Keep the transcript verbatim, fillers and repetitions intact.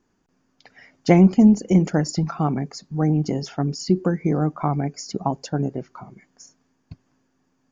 Jenkins' interest in comics ranges from superhero comics to alternative comics.